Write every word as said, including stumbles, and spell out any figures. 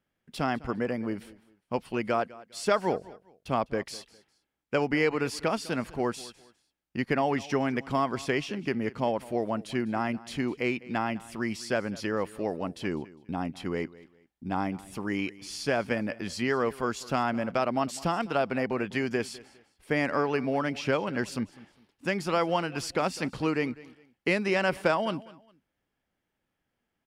time permitting, we've hopefully got several topics that we'll be able to discuss. And of course, you can always join the conversation. Give me a call at four one two, nine two eight, nine three seven zero, four one two, nine two eight, nine three seven zero. First time in about a month's time that I've been able to do this fan early morning show, and there's some things that I want to discuss, including in the N F L and